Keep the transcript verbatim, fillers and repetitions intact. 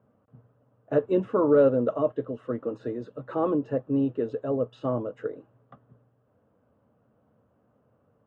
At infrared and optical frequencies, a common technique is ellipsometry.